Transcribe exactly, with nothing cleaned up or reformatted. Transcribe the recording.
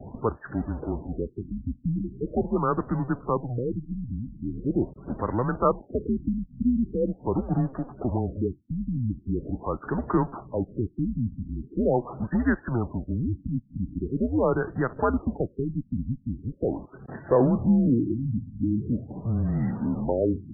participou do encontro dessa iniciativa é coordenada pelo deputado Mário Guilherme. O parlamentar apontou prioritários para o grupo, como a ampliação da energia trifásica no campo, a expansão do ensino rural, os investimentos em infraestrutura rodoviária e a qualificação dos serviços de saúde. Saúde é um dos mais